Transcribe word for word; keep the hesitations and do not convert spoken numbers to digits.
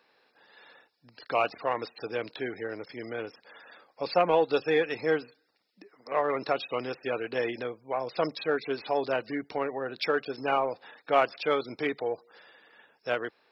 God's promise to them too here in a few minutes. Well, some hold the theory, here's, Arlen touched on this the other day, you know, while some churches hold that viewpoint where the church is now God's chosen people, that